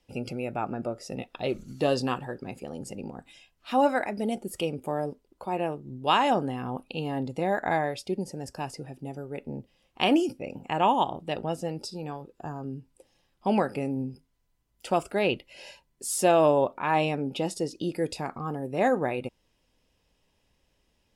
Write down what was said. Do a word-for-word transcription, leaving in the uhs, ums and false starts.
to me about my books, and it, it does not hurt my feelings anymore. However, I've been at this game for a, quite a while now, and there are students in this class who have never written anything at all that wasn't, you know, um, homework in twelfth grade. So I am just as eager to honor their writing.